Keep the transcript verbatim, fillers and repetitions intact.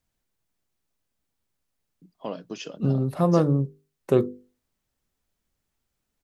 后来不喜欢他。嗯，他们的